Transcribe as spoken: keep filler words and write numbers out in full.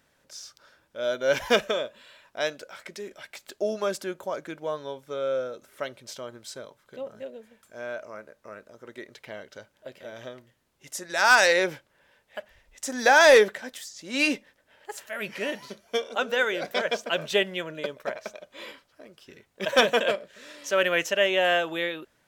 and uh, and I could do I could almost do quite a good one of uh, Frankenstein himself. Go, I? go, go. Uh, all right, all right. I've got to get into character. Okay. Um, it's alive. It's alive. Can't you see? That's very good. I'm very impressed. I'm genuinely impressed. Thank you. So anyway, today uh, we're